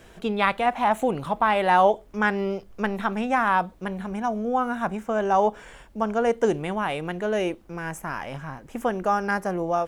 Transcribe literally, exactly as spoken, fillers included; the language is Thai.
กินยาแก้แพ้ฝุ่นเข้าไปแล้วมันมันทำให้ยามันทำให้เราง่วงอะค่ะพี่เฟิร์นแล้วบอลก็เลยตื่นไม่ไหวมันก็เลยมาสายค่ะพี่เฟิร์นก็น่าจะรู้ว่า